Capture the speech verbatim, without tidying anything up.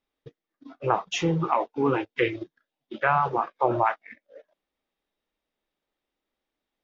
林村牛牯嶺徑依家橫風橫雨